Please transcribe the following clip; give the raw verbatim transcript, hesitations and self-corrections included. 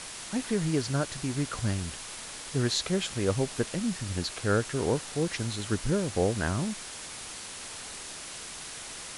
I fear he is not to be reclaimed. There is scarcely a hope that anything in his character or fortunes is repairable now.